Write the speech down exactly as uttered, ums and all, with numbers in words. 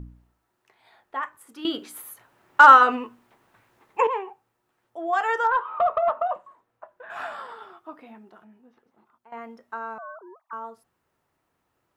That's dies. Um, what are those? Okay, I'm done. This is and, uh, I'll...